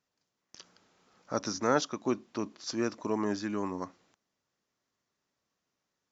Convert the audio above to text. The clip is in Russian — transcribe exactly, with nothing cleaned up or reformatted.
а ты знаешь какой тут цвет кроме зеленого